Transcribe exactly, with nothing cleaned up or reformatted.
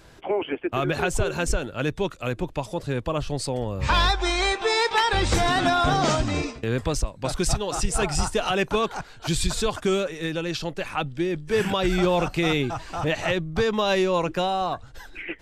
Ah mais Hassan, Hassan, à l'époque, à l'époque par contre il n'y avait pas la chanson. Euh... Il n'y avait pas ça. Parce que sinon, si ça existait à l'époque, je suis sûr qu'il allait chanter Habibi Mallorca. Habibi Mallorca.